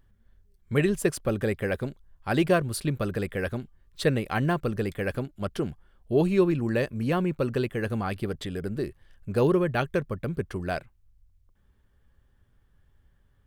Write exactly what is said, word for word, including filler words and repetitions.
Middlesex பல்கலைக்கழகம், அலிகார் முஸ்லிம் பல்கலைக்கழகம், சென்னை அண்ணா பல்கலைக்கழகம் மற்றும் ஓஹியோவில் உள்ள மியாமி பல்கலைக்கழகம் ஆகியவற்றிலிருந்து கவுரவ டாக்டர் பட்டம் பெற்றுள்ளார்.